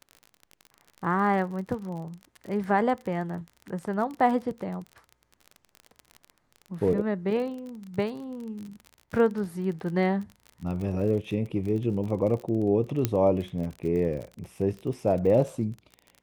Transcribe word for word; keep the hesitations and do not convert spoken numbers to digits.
Ah, é muito bom. E vale a pena. Você não perde tempo. O Pô, filme é bem, bem produzido, né? na verdade eu tinha que ver de novo agora com outros olhos, né? Porque, não sei se tu sabe, é assim.